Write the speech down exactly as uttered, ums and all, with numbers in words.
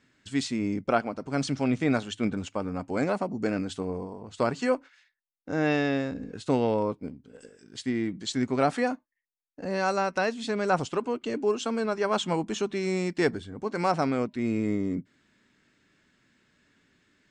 σβήσει πράγματα που είχαν συμφωνηθεί να σβηστούν τέλος πάντων από έγγραφα που μπαίνανε στο, στο αρχείο, ε, στο, στη, στη δικογραφία, ε, αλλά τα έσβησε με λάθος τρόπο και μπορούσαμε να διαβάσουμε από πίσω τι, τι έπαιζε. Οπότε μάθαμε ότι